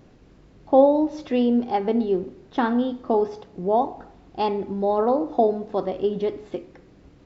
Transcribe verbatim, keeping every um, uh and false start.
Coldstream Avenue Changi Coast Walk and Moral Home for The Aged Sick